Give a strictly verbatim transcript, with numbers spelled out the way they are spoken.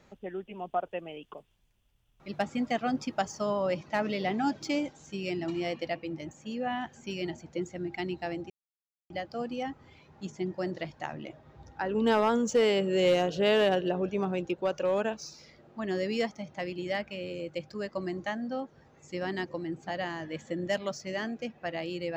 el último parte médico. El paciente Ronchi pasó estable la noche, sigue en la unidad de terapia intensiva, sigue en asistencia mecánica ventilatoria y se encuentra estable. ¿Algún avance desde ayer a las últimas veinticuatro horas? Bueno, debido a esta estabilidad que te estuve comentando, se van a comenzar a descender los sedantes para ir evaluando